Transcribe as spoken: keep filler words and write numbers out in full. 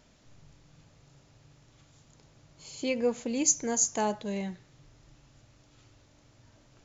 фигов лист на статуе